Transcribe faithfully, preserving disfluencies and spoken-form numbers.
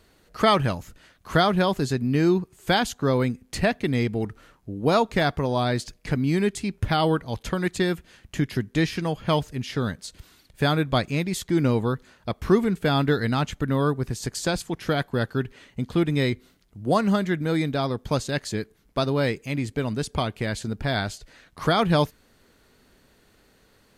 CrowdHealth. CrowdHealth is a new, fast-growing, tech-enabled, well-capitalized, community-powered alternative to traditional health insurance. Founded by Andy Schoonover, a proven founder and entrepreneur with a successful track record, including a one hundred million dollars plus exit. By the way, Andy's been on this podcast in the past. CrowdHealth